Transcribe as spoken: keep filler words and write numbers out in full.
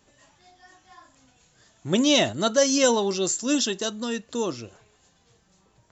мне надоело уже слышать одно и тоже